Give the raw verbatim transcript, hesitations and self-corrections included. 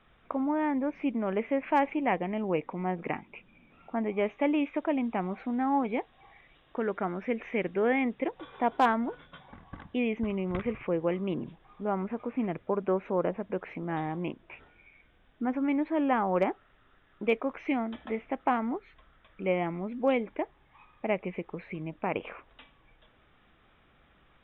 acomodando. Si no les es fácil, hagan el hueco más grande. Cuando ya está listo, calentamos una olla, colocamos el cerdo dentro, tapamos y disminuimos el fuego al mínimo. Lo vamos a cocinar por dos horas aproximadamente. Más o menos a la hora de cocción destapamos, le damos vuelta para que se cocine parejo.